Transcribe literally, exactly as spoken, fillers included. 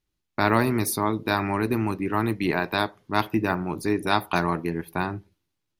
برای مثال در مورد مدیران بیادب وقتی در موضع ضعف قرار گرفتند